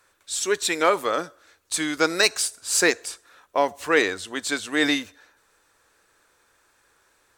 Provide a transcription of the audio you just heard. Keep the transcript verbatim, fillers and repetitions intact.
switching over to the next set of prayers, which is really